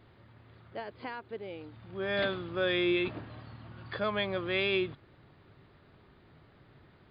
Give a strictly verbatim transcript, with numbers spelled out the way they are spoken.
that's happening? With the coming of age